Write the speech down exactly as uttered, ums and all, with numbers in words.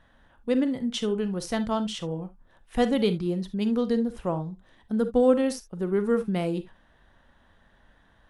Women and children were sent on shore, feathered Indians mingled in the throng, and the borders of the River of May